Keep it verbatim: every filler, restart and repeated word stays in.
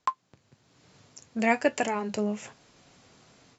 драка тарантулов